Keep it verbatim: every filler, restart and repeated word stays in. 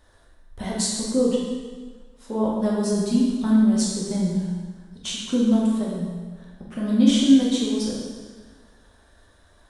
Perhaps for good, for there was a deep unrest within her that she could not fathom, a premonition that she was